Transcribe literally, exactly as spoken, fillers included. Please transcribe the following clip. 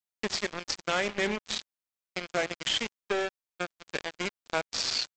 ein bisschen uns hineinnimmt in seine Geschichte, was er erlebt hat,